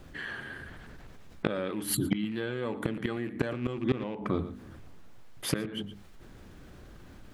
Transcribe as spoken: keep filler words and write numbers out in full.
Uh, o Sevilha é o campeão eterno da Liga Europa. Percebes?